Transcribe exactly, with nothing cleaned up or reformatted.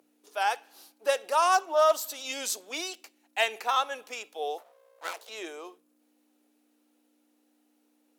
the fact that God loves to use weak and common people like you